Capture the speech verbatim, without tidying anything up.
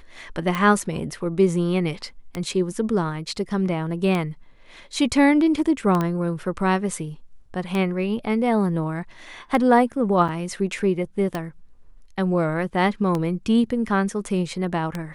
but the housemaids were busy in it, and she was obliged to come down again. She turned into the drawing-room for privacy, but Henry and Eleanor had likewise retreated thither, and were at that moment deep in consultation about her.